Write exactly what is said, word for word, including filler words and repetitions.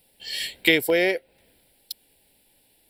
que fue